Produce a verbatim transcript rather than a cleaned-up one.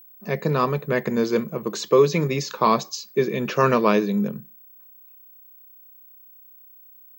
Economic mechanism of exposing these costs is internalizing them.